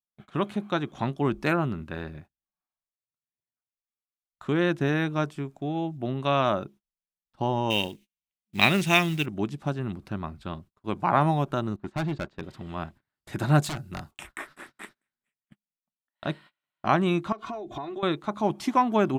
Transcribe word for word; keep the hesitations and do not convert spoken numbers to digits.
그렇게까지 광고를 때렸는데 그에 대해 가지고 뭔가 더 많은 사람들을 모집하지는 못할 망정 그걸 말아먹었다는 그 사실 자체가 정말 대단하지 않나. 아니, 아니 카카오 광고에 카카오 티 광고에도